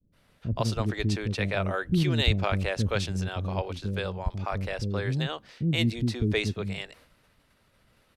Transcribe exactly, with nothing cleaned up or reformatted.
Also, don't forget to check out our Q and A podcast, Questions and Alcohol, which is available on podcast players now, and YouTube, Facebook, and